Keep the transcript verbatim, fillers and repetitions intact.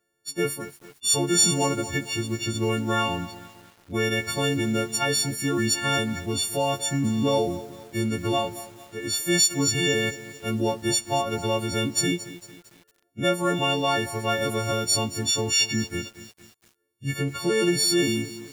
Different. So this is one of the pictures which is going around, where they're claiming that Tyson Fury's hand was far too low in the glove, that his fist was here, and what this part of the glove is empty. Never in my life have I ever heard something so stupid. You can clearly see